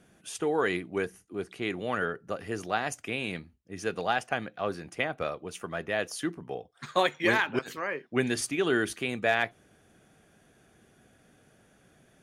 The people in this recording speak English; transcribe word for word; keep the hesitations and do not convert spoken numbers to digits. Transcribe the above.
story with with Cade Warner. The, his last game, he said, the last time I was in Tampa was for my dad's Super Bowl. Oh yeah, when, that's when, right. When the Steelers came back